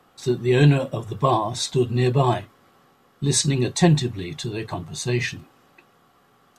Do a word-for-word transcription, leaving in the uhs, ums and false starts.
that the owner of the bar stood nearby, listening attentively to their conversation.